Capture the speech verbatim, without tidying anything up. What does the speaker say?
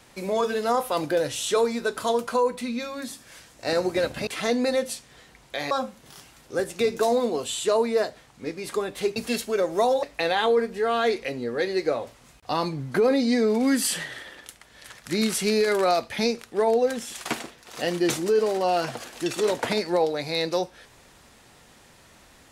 More than enough. I'm going to show you the color code to use, and we're going to paint ten minutes. And let's get going. We'll show you. Maybe it's going to take this with a roller, an hour to dry, and you're ready to go. I'm going to use these here uh, paint rollers and this little uh, this little paint roller handle.